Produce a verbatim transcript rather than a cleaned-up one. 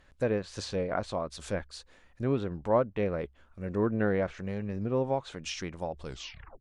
That is to say, I saw its effects, and it was in broad daylight, on an ordinary afternoon, in the middle of Oxford Street, of all places.